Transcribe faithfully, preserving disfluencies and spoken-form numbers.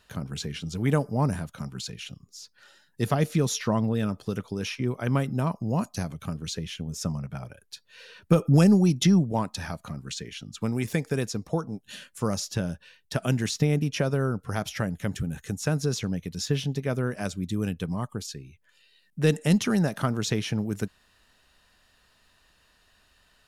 conversations, and we don't want to have conversations. If I feel strongly on a political issue, I might not want to have a conversation with someone about it. But when we do want to have conversations, when we think that it's important for us to, to understand each other and perhaps try and come to a consensus or make a decision together as we do in a democracy, then entering that conversation with the